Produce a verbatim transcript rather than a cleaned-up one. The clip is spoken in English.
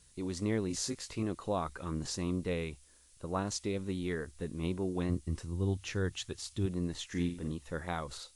It was nearly sixteen o'clock on the same day, the last day of the year, that Mabel went into the little church that stood in the street beneath her house.